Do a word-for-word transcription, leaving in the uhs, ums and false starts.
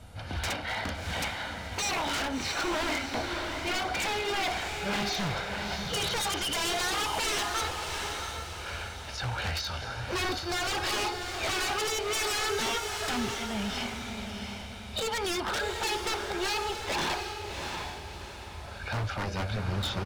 come on. You okay, Liz? Yeah, son. You sure we can get out of here? It's okay, son. No, it's not okay. You're not leaving me alone now. Don't silly. Even you couldn't fight this and you're my dad. I can't fight everyone, son.